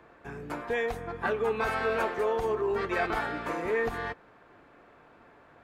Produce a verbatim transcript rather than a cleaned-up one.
Algo más que una flor, un diamante es.